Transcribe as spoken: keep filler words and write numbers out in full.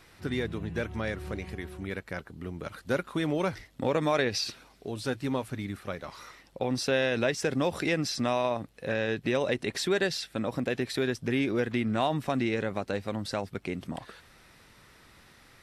Tria Dominee Dirk Meyer van die Gereformeerde Kerk in Bloemberg. Dirk, goeiemôre. Môre Marius. Ons het tema vir hierdie Vrydag. Ons uh, luister nog eens na uh, deel uit Exodus, vanoggend uit Exodus drie oor die naam van die Here wat hy van homself bekend maak.